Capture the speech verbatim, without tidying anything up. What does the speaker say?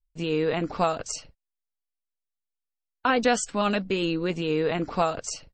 you and quote. I just wanna be with you and quote.